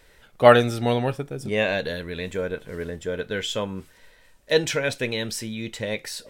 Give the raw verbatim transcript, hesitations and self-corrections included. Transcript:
Guardians is more than worth it, is it? Yeah, I, I really enjoyed it. I really enjoyed it. There's some interesting M C U takes